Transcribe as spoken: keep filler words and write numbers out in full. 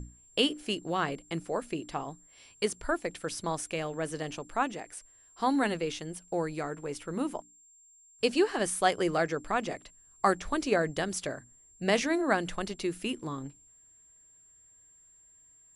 eight feet wide and four feet tall, is perfect for small-scale residential projects, home renovations, or yard waste removal. If you have a slightly larger project, our twenty-yard dumpster, measuring around twenty-two feet long,